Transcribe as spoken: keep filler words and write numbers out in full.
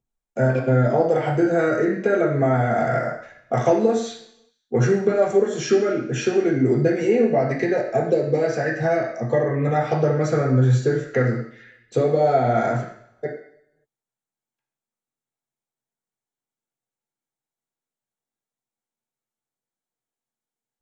آه، اقدر احددها امتى لما اخلص واشوف بقى فرص الشغل الشغل اللي قدامي ايه، وبعد كده ابدا بقى ساعتها اقرر ان انا احضر مثلا ماجستير في كذا، سواء بقى في-